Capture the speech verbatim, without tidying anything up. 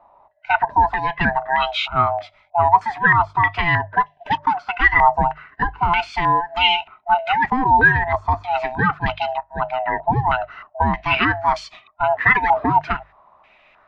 Keep overlooking the bridge, and, you know, this is where I start to put, put things together. I was like, okay, so they, like, there was a lot of necessities and movement in, like, in their home, where they had this incredible content